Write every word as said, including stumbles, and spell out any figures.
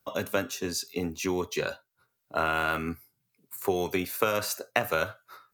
adventures in Georgia um, for the first ever